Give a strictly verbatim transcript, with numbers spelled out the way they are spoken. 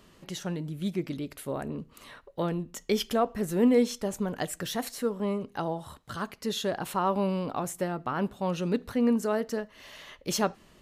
schon in die Wiege gelegt worden. Und ich glaube persönlich, dass man als Geschäftsführerin auch praktische Erfahrungen aus der Bahnbranche mitbringen sollte. Ich habe